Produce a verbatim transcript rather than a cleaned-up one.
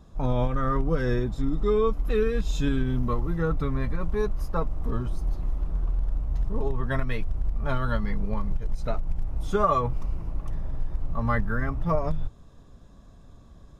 On our way to go fishing, but we got to make a pit stop first. Well, we're gonna make, no, we're gonna make one pit stop. So, on my grandpa